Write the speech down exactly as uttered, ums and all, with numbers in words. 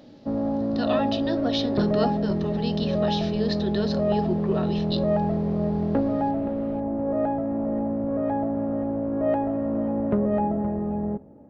The original version above will probably give much feels to those of you who grew up with it.